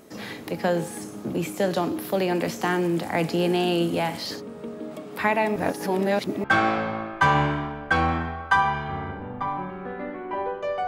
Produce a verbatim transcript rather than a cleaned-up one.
because we still don't fully understand our D N A yet. Paradigm about